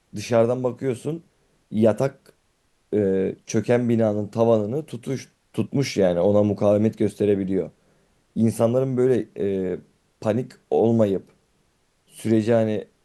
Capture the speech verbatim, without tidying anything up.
Dışarıdan bakıyorsun, yatak e, çöken binanın tavanını tutuş, tutmuş, yani ona mukavemet gösterebiliyor. İnsanların böyle e, panik olmayıp süreci hani